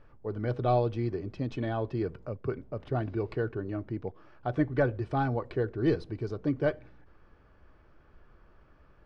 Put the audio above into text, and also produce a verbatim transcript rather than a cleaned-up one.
or the methodology, the intentionality of, of putting of trying to build character in young people. I think we've got to define what character is, because I think that